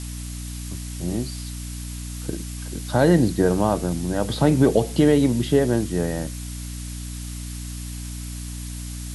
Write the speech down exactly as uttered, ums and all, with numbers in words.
Deniz. K- Karadeniz diyorum abi ben bunu. Ya bu sanki bir ot yemeği gibi bir şeye benziyor yani.